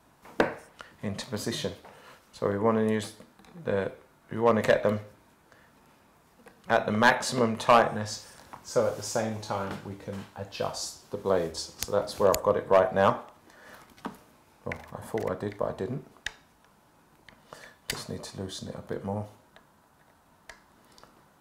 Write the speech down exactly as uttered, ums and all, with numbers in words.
into position. So we want to use the we want to get them at the maximum tightness, so at the same time we can adjust the blades. So that's where I've got it right now. Oh, I thought I did, but I didn't. Just need to loosen it a bit more.